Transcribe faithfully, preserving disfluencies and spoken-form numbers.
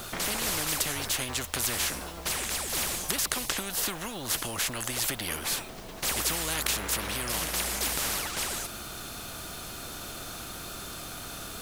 Any momentary change of possession. This concludes the rules portion of these videos. It's all action from here on.